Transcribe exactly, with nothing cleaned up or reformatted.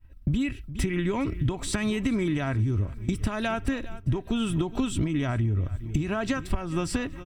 bir trilyon doksan yedi milyar euro. İthalatı dokuz yüz dokuz milyar euro. İhracat fazlası